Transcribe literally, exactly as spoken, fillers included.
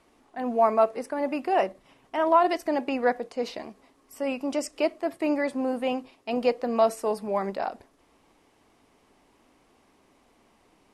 and warm-up is going to be good. And a lot of it's going to be repetition. So you can just get the fingers moving and get the muscles warmed up.